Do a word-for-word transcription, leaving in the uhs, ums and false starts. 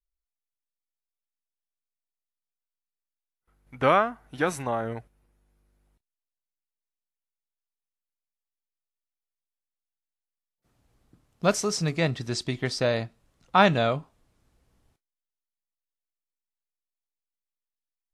Да, я знаю. Let's listen again to the speaker say, I know.